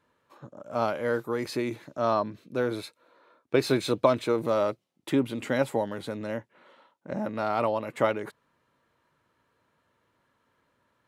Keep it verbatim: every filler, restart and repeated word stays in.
uh, Eric Racy. Um, there's basically just a bunch of uh, tubes and transformers in there, and uh, I don't want to try to